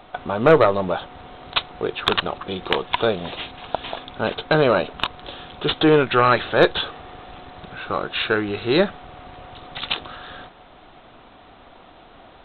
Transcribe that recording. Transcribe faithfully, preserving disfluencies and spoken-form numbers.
my mobile number, which would not be a good thing. Right, anyway, just doing a dry fit. I thought I'd show you here.